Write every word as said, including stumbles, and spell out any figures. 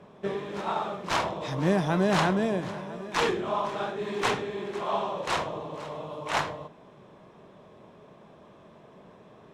همه همه همه